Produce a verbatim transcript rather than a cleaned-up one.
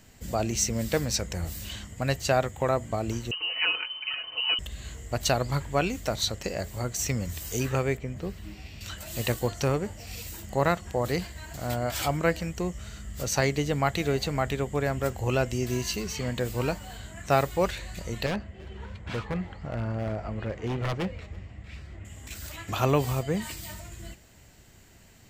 বালি সিমেন্টটা মেশাতে হবে, মানে চার কড়া বালি বা চার ভাগ বালি তার সাথে এক ভাগ সিমেন্ট, এইভাবে কিন্তু এটা করতে হবে। করার পরে আমরা কিন্তু সাইডে যে মাটি রয়েছে মাটির ওপরে আমরা ঘোলা দিয়ে দিয়েছি, সিমেন্টের ঘোলা। তারপর এটা দেখুন আমরা এইভাবে ভালোভাবে